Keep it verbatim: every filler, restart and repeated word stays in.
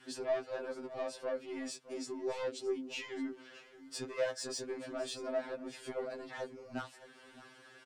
that I've had over the past five years is largely due to the access of information that I had with Phil, and it had nothing,